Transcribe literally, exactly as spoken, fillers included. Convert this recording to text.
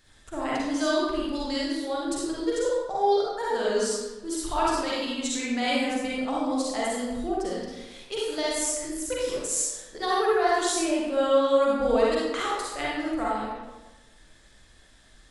Prior to his own people, Linz wanted to belittle all others whose part in making history may have been almost as important, if less conspicuous, that I would rather see a girl or a boy without family pride.